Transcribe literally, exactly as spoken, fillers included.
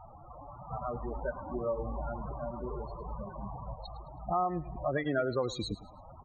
How do you affect your own and, and your Um, I think, you know, there's obviously some